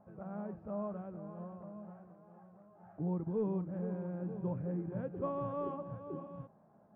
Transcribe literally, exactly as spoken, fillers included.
بگذار الله قربون زهیر تو